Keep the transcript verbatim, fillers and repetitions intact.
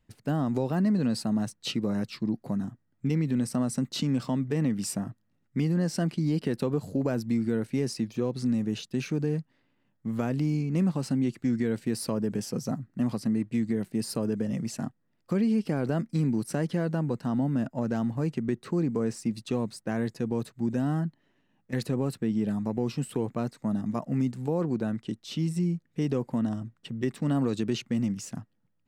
گفتم واقعا نمیدونستم از چی باید شروع کنم. نمیدونستم اصلا چی میخوام بنویسم. میدونستم که یک کتاب خوب از بیوگرافی استیو جابز نوشته شده، ولی نمیخواستم یک بیوگرافی ساده بسازم. نمیخواستم یک بیوگرافی ساده بنویسم. کاری که کردم این بود، سعی کردم با تمام آدم‌هایی که به طوری با استیو جابز در ارتباط بودن ارتباط بگیرم و باشون صحبت کنم و امیدوار بودم که چیزی پیدا کنم که بتونم راجبش بنویسم.